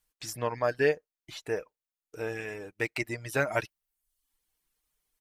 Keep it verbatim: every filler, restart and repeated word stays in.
Biz normalde işte eee, beklediğimizden